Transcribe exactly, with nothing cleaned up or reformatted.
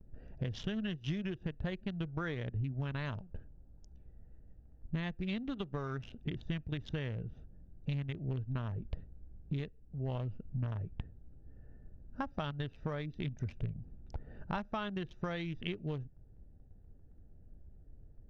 As soon as Judas had taken the bread, he went out. Now at the end of the verse, it simply says, and it was night. It was night. I find this phrase interesting. I find this phrase, it was